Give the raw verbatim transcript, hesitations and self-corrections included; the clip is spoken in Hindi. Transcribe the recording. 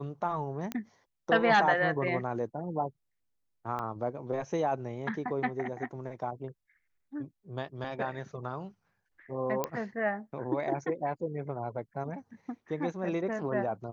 सुनता हूँ मैं, सब तो याद आ साथ में जाते हैं। गुनगुना लेता हूँ बाकी। हाँ, वै- वैसे याद नहीं है कि कोई मुझे, जैसे तुमने कहा कि मैं मैं गाने सुनाऊं, तो अच्छा अच्छा। वो ऐसे ऐसे नहीं सुना सकता मैं, क्योंकि इसमें अच्छा लिरिक्स भूल अच्छा। जाता